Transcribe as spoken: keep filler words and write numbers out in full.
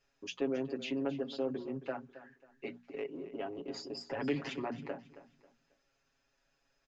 مش تقبل انت تشيل مادة بسبب ان انت ات- يعني اس- استهبلت في مادة.